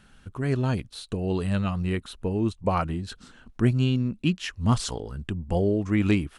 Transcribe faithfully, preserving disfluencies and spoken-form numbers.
A gray light stole in on the exposed bodies, bringing each muscle into bold relief.